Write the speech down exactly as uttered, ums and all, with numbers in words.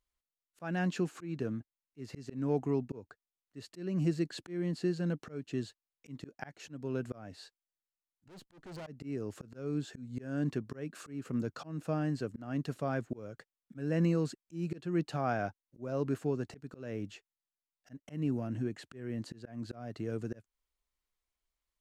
Financial Freedom is his inaugural book, distilling his experiences and approaches into actionable advice. This book is ideal for those who yearn to break free from the confines of nine to five work, millennials eager to retire well before the typical age, and anyone who experiences anxiety over their